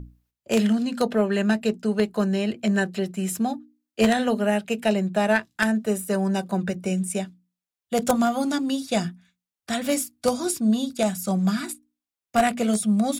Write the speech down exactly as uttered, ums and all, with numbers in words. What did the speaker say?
El único problema que tuve con él en atletismo era lograr que calentara antes de una competencia. Le tomaba una milla, tal vez dos millas o más, para que los músculos